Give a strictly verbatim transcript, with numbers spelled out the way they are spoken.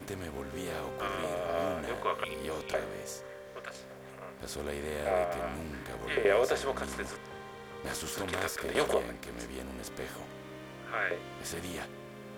me volvía a ocurrir una y otra vez. La sola idea de que nunca volvería a ser mismo me asustó más que el día en que me vi en un espejo. Ese día